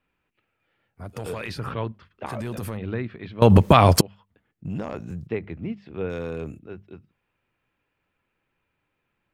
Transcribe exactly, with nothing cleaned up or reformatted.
Maar toch wel is een groot nou, gedeelte ja, van je leven is wel bepaald, toch? Nou, ik denk het niet. Uh, het, het,